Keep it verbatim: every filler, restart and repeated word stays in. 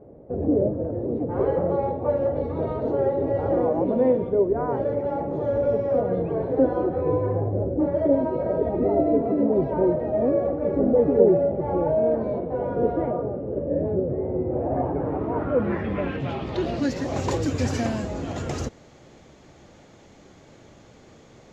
Om ineens zo, ja. Tutto questo, tutto questa